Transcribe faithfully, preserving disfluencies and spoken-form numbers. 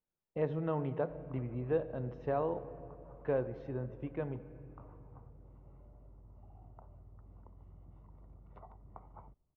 És una unitat dividida en cel que s'identifica mitjançant una fletxa.